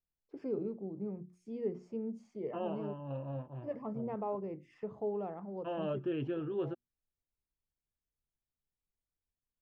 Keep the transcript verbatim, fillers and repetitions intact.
就是有一股那种鸡的腥气，哦然后那个哦那个溏心蛋哦把我给吃齁了，然后我从哦哦，此对，就如果是